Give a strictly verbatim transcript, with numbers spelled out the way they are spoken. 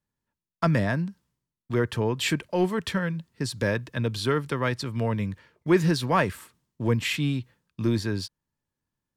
A man, we are told, should overturn his bed and observe the rites of mourning with his wife when she loses